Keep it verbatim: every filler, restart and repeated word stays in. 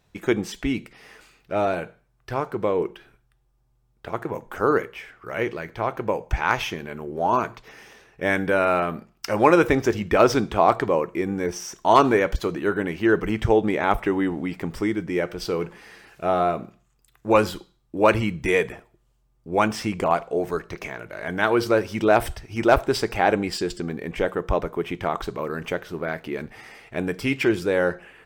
he couldn't speak. Uh, talk about talk about courage, right? Like talk about passion and want. And um, and one of the things that he doesn't talk about in this on the episode that you're going to hear, but he told me after we we completed the episode, um, was what he did once he got over to Canada. And that was that he left he left this academy system in, in Czech Republic, which he talks about, or in Czechoslovakia, and and the teachers there,